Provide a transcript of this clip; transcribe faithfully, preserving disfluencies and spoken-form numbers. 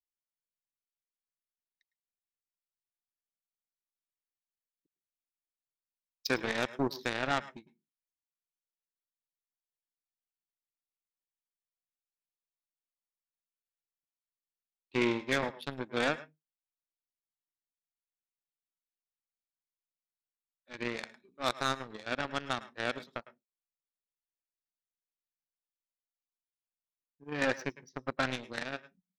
चलो यार पूछते हैं यार आप भी। ठीक है, ऑप्शन दे दो यार। अरे यार ये तो आसान हो गया यार, अमन नाम था यार उसका। ये ऐसे कैसे पता नहीं होगा यार।